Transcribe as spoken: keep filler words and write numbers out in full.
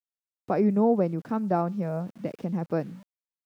But you know when you come down here that can happen.